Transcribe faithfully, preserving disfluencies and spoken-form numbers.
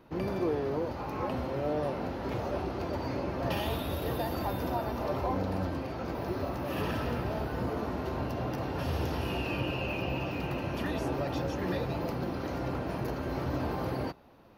있는 거예요. 네. 일단 자주 하는 거고. Three selections remaining.